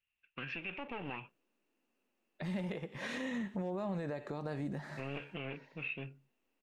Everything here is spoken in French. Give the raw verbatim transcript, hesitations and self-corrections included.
Mais c'était pas pour moi. Bon bah on est d'accord, David. Ouais, ouais, tout à fait.